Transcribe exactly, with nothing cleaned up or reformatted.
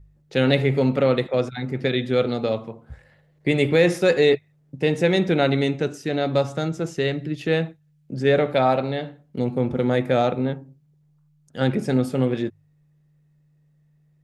Cioè non è che compro le cose anche per il giorno dopo. Quindi questo è tendenzialmente un'alimentazione abbastanza semplice, zero carne, non compro mai carne, anche se non sono vegetariano.